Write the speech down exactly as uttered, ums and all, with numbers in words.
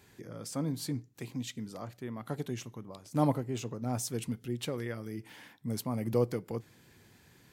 S onim svim tehničkim zahtjevima, kako je to išlo kod vas? Znamo kako je išlo kod nas, već smo pričali, ali imali smo anegdote o pot...